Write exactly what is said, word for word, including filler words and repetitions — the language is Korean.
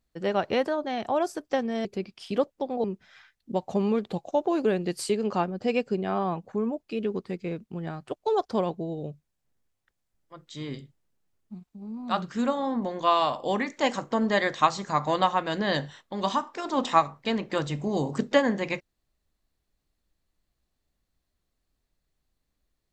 내가 예전에 어렸을 때는 되게 길었던 건 막 건물도 더 커 보이고 그랬는데 지금 가면 되게 그냥 골목길이고 되게 뭐냐 조그맣더라고. 맞지? 음. 나도 그런 뭔가 어릴 때 갔던 데를 다시 가거나 하면은 뭔가 학교도 작게 느껴지고 그때는 되게